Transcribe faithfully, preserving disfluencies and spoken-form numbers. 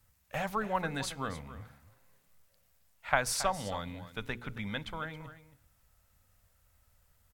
Everyone in this room has someone that they could be mentoring